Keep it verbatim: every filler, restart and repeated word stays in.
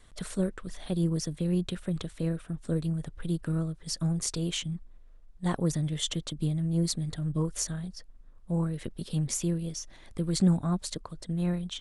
To flirt with Hetty was a very different affair from flirting with a pretty girl of his own station. That was understood to be an amusement on both sides, or if it became serious, there was no obstacle to marriage.